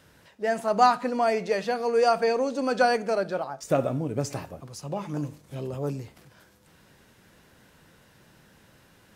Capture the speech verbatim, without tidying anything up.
لان صباح كل ما يجي اشغل وياه فيروز وما جاي اقدر اجرعه. استاذ اموري بس لحظه. ابو صباح منو؟ يلا ولي.